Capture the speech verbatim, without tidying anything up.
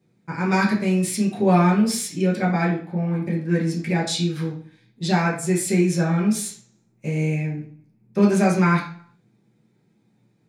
A marca tem cinco anos e eu trabalho com empreendedorismo criativo já há dezesseis anos. É, todas as marcas